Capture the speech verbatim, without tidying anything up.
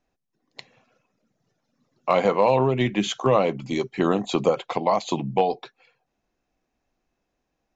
I have already described the appearance of that colossal bulk